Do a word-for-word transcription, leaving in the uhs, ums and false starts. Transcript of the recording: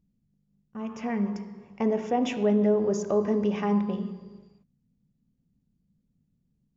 I turned, and the French window was open behind me.